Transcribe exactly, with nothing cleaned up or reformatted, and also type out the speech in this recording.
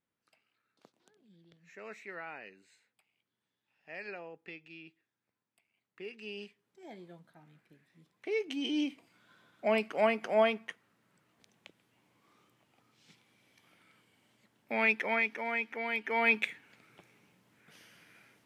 I'm eating. Show us your eyes. Hello, Piggy. Piggy. Daddy, don't call me Piggy. Piggy. Oink, oink, oink. Oink, oink, oink, oink, oink.